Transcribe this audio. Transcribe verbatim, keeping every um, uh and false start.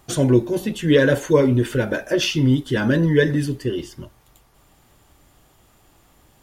semble constituer à la fois une flamme alchimique et un manuel d'ésotérisme.